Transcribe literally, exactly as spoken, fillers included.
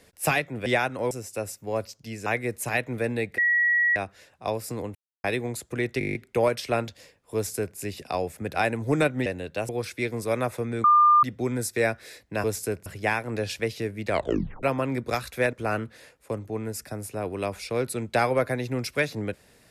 Zeitenwende. Milliarden Euro ist das Wort dieser Tage. Zeitenwende der Außen- und Verteidigungspolitik. Deutschland rüstet sich auf mit einem hundert Milliarden das Euro schweren Sondervermögen. Die Bundeswehr nachrüstet nach Jahren der Schwäche wieder auf Vordermann gebracht werden. Plan von Bundeskanzler Olaf Scholz. Und darüber kann ich nun sprechen mit